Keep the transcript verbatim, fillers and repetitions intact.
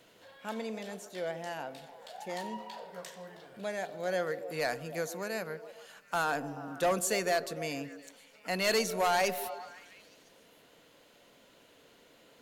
How many minutes do I have? Ten? You got forty minutes. Whatever, yeah, he goes, whatever. Uh, don't say that to me. And Eddie's wife,